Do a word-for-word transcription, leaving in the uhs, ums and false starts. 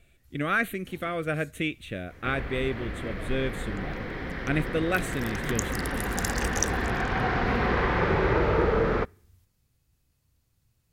You know, I think if I was a head teacher, I'd be able to observe someone, and if the lesson is just...